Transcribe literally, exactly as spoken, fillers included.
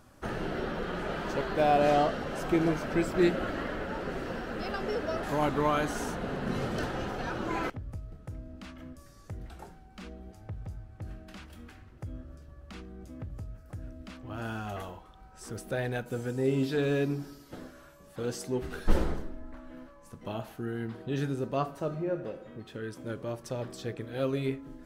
Check that out. Skin looks crispy. Fried rice. Wow. So staying at the Venetian. First look. It's the bathroom. Usually there's a bathtub here, but we chose no bathtub to check in early.